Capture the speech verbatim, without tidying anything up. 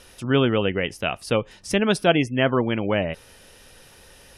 It's really, really great stuff. So cinema studies never went away.